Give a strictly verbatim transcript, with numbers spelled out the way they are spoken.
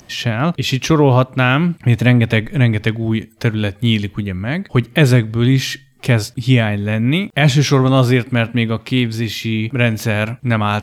Shell, és itt sorolhatnám, itt rengeteg, rengeteg új terület nyílik ugye meg, hogy ezekből is kezd hiány lenni. Elsősorban azért, mert még a képzési rendszer nem állt